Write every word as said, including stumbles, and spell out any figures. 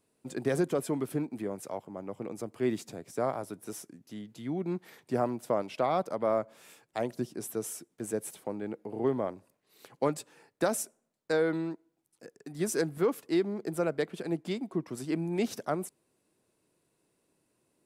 Und in der Situation befinden wir uns auch immer noch in unserem Predigtext. Ja? Also das, die, die Juden, die haben zwar einen Staat, aber eigentlich ist das besetzt von den Römern. Und das, ähm, Jesus entwirft eben in seiner Bergpredigt eine Gegenkultur, sich eben nicht an